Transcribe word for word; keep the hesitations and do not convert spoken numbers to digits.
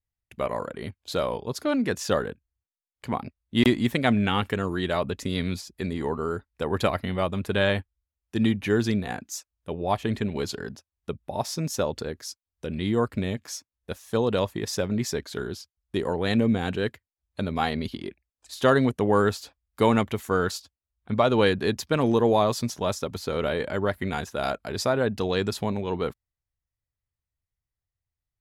about already. So let's go ahead and get started. Come on. You you think I'm not going to read out the teams in the order that we're talking about them today? The New Jersey Nets, the Washington Wizards, the Boston Celtics, the New York Knicks, the Philadelphia seventy-sixers, the Orlando Magic, and the Miami Heat. Starting with the worst, going up to first. And by the way, it's been a little while since the last episode. I, I recognize that. I decided I'd delay this one a little bit